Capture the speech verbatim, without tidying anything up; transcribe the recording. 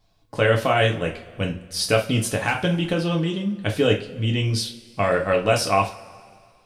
clarify like when stuff needs to happen because of a meeting. I feel like meetings are, are less off